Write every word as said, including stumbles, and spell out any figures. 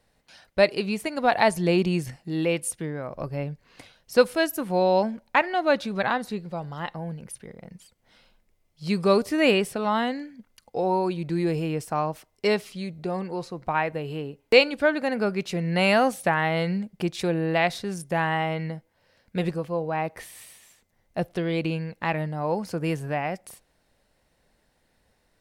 But if you think about as ladies, let's be real, okay? So first of all, I don't know about you, but I'm speaking from my own experience. You go to the hair salon or you do your hair yourself. If you don't also buy the hair, then you're probably going to go get your nails done, get your lashes done, maybe go for a wax, a threading, I don't know. So there's that.